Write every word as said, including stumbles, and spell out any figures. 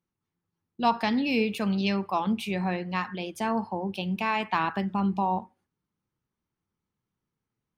落緊雨仲要趕住去鴨脷洲好景街打乒乓波